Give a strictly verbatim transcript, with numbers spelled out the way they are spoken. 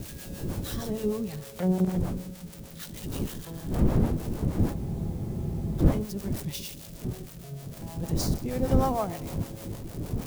Hallelujah. Hallelujah. Times of refreshing. For the Spirit of the Lord